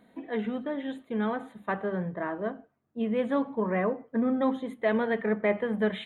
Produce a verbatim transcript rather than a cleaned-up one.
Ajuda a gestionar la safata d'entrada i desa el correu en un nou sistema de carpetes d'arxiu.